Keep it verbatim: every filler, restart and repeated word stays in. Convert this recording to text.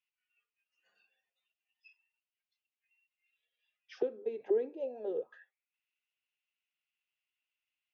Should be drinking milk.